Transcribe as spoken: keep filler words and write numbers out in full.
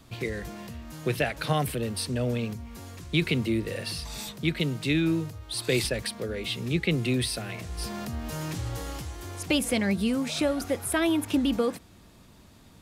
here with that confidence, knowing you can do this. You can do space exploration. You can do science. Space Center U shows that science can be both